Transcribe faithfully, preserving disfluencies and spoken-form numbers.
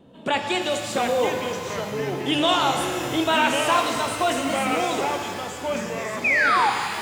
Para que Deus te chamou? E nós, embaraçados nas coisas desse mundo,